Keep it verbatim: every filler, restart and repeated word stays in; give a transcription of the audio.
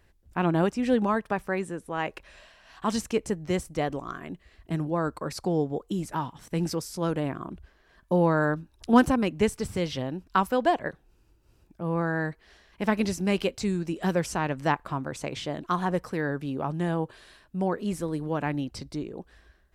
I don't know. It's usually marked by phrases like, I'll just get to this deadline and work or school will ease off. Things will slow down. Or once I make this decision, I'll feel better. Or if I can just make it to the other side of that conversation, I'll have a clearer view. I'll know more easily what I need to do.